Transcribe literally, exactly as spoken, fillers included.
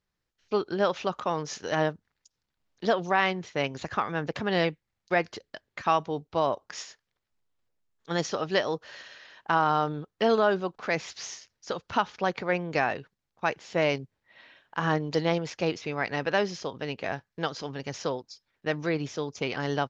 little flocons, uh, little round things. I can't remember. They come in a red cardboard box, and they're sort of little, um, little oval crisps, sort of puffed like a Ringo, quite thin. And the name escapes me right now, but those are salt vinegar, not salt vinegar, salt. They're really salty. I love